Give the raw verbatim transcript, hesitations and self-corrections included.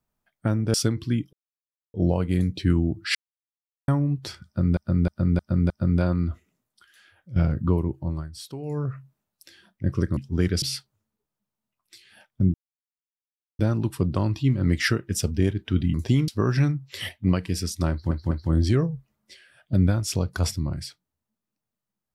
and then simply log into account and and and and and then uh, go to online store and click on latest, and then look for Dawn theme and make sure it's updated to the themes version. In my case, it's nine point one point zero, and then select customize.